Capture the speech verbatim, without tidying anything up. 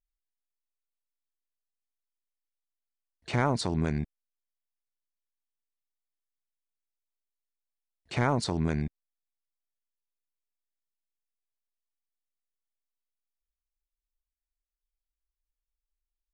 Councilman, Councilman,